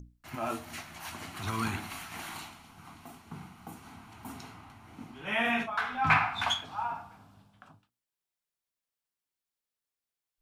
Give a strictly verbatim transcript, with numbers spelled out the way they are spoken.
Vale. Pasa bene. Bene, famiglia!